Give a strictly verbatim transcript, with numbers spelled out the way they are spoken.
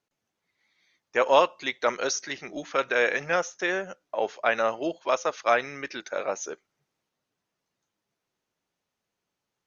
Der Ort liegt am östlichen Ufer der Ennerste auf einer hochwasserfreien Mittelterrasse.